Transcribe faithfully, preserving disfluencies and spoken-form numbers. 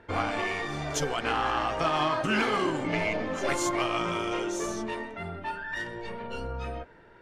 To another blooming Christmas.